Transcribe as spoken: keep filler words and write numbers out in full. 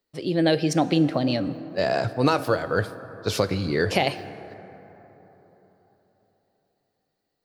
Even though he's not been twenty of them? Yeah, well, not forever. Just for like a year. Okay.